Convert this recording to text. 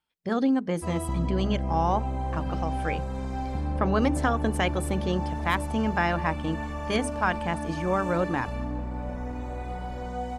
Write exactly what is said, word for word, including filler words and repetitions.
building a business, and doing it all alcohol-free. From women's health and cycle syncing to fasting and biohacking, this podcast is your roadmap.